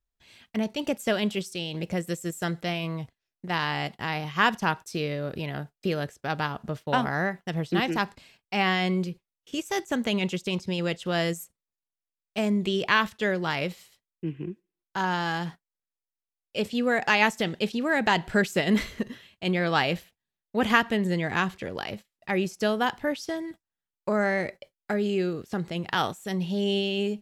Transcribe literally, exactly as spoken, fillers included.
And I think it's so interesting because this is something that I have talked to, you know, Felix about before, oh. the person mm-hmm. I've talked, and he said something interesting to me, which was in the afterlife, mm-hmm. uh, if you were, I asked him, if you were a bad person in your life, what happens in your afterlife? Are you still that person or are you something else? And he